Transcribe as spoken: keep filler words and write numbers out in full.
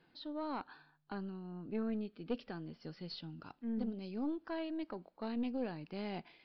最初はあの病院に行ってできたんですよ、セッションが。うん、でもね、よんかいめかごかいめぐらいで